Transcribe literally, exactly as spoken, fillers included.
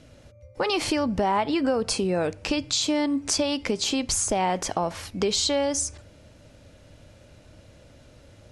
When you feel bad, you go to your kitchen, take a cheap set of dishes,